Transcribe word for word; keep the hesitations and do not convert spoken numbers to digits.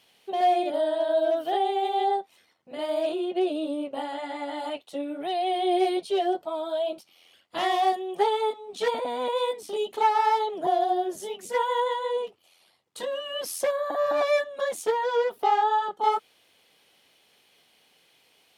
Maidavale, maybe back to Ridgel Point, and then gently climb the zigzag to sun myself upon